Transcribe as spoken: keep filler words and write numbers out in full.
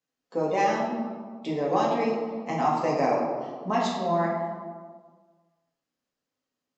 go down, do their laundry, and off they go. Much more